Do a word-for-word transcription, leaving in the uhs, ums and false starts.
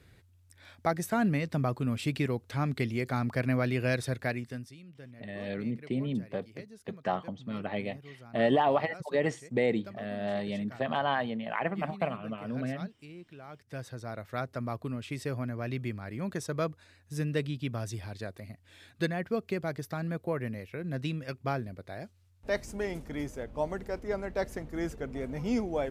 पाकिस्तान में तंबाकूनोशी की रोकथाम के लिए काम करने वाली गैर सरकारी तंजीम द آه، नेटवर्क روني एक रिपोर्ट التاني जारी ب- की है ب- जिसके بتاع मुताबिक خمسمية ولا حاجة. रोजाना آه، لا واحد اسمه भारत جارس में باري. آه، يعني انت فاهم، انا يعني عارف यही المعلومة كان नहीं على बल्कि المعلومة हर يعني साल एक लाख दस हजार अफराद तंबाकूनोशी से होने वाली बीमारियों के सबब जिंदगी की बाजी हार जाते हैं। द नेटवर्क के पाकिस्तान में कोऑर्डिनेटर नदीम इकबाल ने बताया, टैक्स में इंक्रीज है, गवर्नमेंट कहती है हमने टैक्स इंक्रीज कर दिया, नहीं हुआ है।